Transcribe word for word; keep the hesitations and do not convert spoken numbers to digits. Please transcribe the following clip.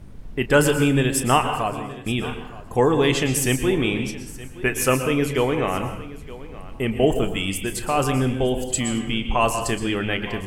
It doesn't mean that it's not causing it either. Correlation simply means that something is going on in both of these that's causing them both to be positively or negatively